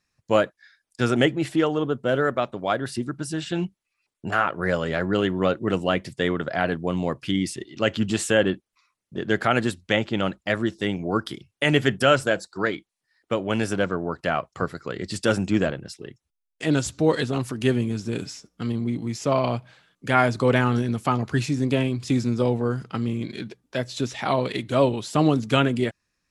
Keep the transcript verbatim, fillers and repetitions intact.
But does it make me feel a little bit better about the wide receiver position? Not really. I really would have liked if they would have added one more piece. Like you just said, it they're kind of just banking on everything working. And if it does, that's great. But when has it ever worked out perfectly? It just doesn't do that in this league. And a sport as unforgiving as this. I mean, we we saw guys go down in the final preseason game. Season's over. I mean, it, that's just how it goes. Someone's going to get